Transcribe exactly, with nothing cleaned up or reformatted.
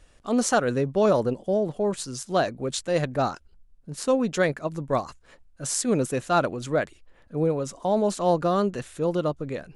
On the Saturday they boiled an old horse's leg which they had got, and so we drank of the broth, as soon as they thought it was ready, and when it was almost all gone, they filled it up again.